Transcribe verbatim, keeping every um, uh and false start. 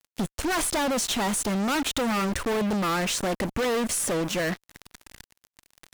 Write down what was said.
He thrust out his chest and marched along toward the marsh like a brave soldier.